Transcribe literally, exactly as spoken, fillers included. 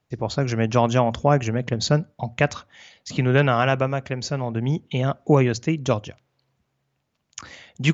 C'est pour ça que je mets Georgia en trois et que je mets Clemson en quatre, ce qui nous donne un Alabama-Clemson en demi et un Ohio State-Georgia. Du